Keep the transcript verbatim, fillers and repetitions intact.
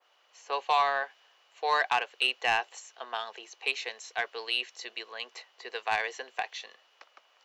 So far, four out of eight deaths among these patients are believed to be linked to the virus infection.